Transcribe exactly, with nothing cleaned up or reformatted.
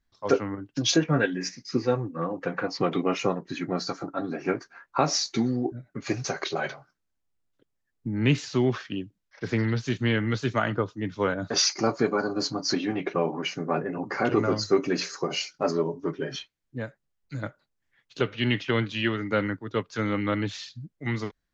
Auch Da, schon wünscht. dann stell ich mal eine Liste zusammen, ne? Und dann kannst du mal drüber schauen, ob dich irgendwas davon anlächelt. Hast du Ja. Winterkleidung? Nicht so viel. Deswegen müsste ich mir, müsste ich mal einkaufen gehen vorher. Ich glaube, wir beide müssen mal zu Uniqlo huschen, weil in Hokkaido wird es Genau. wirklich frisch. Also wirklich. Ja. Ja. Ich glaube, Uniqlo und Gio sind dann eine gute Option, um dann nicht umso